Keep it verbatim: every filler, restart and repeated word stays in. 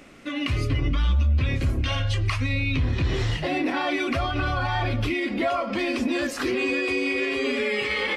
And how you don't know how to keep your business clean.